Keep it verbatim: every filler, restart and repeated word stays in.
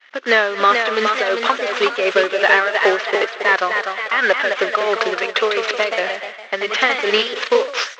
But no, Master Monslow pompously gave over the Arab horse with its saddle and the purse of gold to the victorious beggar, and returned to leave his thoughts